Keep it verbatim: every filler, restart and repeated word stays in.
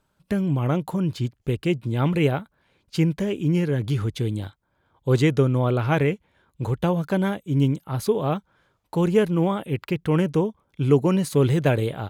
ᱢᱤᱫᱴᱟᱝ ᱢᱟᱲᱟᱝ ᱠᱷᱚᱱ ᱡᱷᱤᱡ ᱯᱮᱠᱮᱡ ᱧᱟᱢ ᱨᱮᱭᱟᱜ ᱪᱤᱱᱛᱟᱹ ᱤᱧᱮ ᱨᱟᱹᱜᱤ ᱦᱚᱪᱚᱧᱟ ᱚᱡᱮᱫᱚ ᱱᱚᱶᱟ ᱞᱟᱦᱟᱨᱮ ᱜᱷᱚᱴᱟᱣ ᱟᱠᱟᱱᱟ ᱾ ᱤᱧᱤᱧ ᱟᱥᱚᱜᱼᱟ ᱠᱩᱨᱤᱭᱟᱨ ᱱᱚᱶᱟ ᱮᱴᱠᱮᱴᱚᱲᱮ ᱫᱚ ᱞᱚᱜᱚᱱᱮ ᱥᱚᱞᱦᱮ ᱫᱟᱲᱮᱭᱟᱜᱼᱟ ᱾